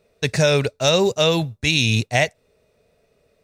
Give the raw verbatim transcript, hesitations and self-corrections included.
the code O O B at